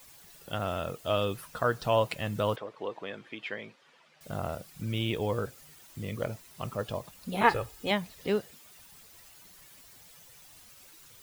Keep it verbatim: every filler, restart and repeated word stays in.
uh, of Card Talk and Bellator Colloquium featuring uh, me or me and Greta on Card Talk. Yeah, so. yeah, do it.